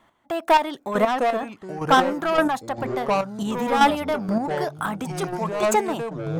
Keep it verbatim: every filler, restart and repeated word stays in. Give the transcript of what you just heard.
ിൽ ഒരാൾക്ക് കൺട്രോൾ നഷ്ടപ്പെട്ട് എതിരാളിയുടെ മൂക്ക് അടിച്ചു പൊട്ടിച്ചെന്നേ.